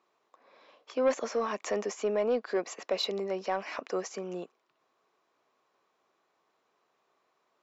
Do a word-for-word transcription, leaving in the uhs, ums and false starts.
He was also heartened to see many groups, especially the young, help those in need.